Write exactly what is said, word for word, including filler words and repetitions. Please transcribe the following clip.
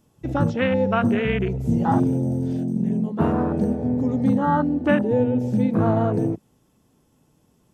faceva delizia nel momento culminante del finale.